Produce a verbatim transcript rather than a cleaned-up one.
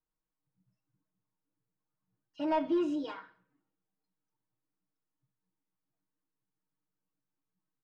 Telewizja.